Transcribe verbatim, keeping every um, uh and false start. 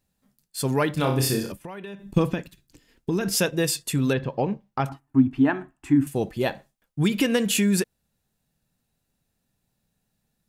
So right now this is a Friday, perfect. Well, let's set this to later on at three p m to four p m We can then choose